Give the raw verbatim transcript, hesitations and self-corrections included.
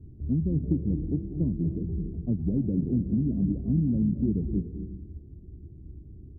Onthou soeklik of skadelik is, as jy by ons nie aan die aanlyn kode is.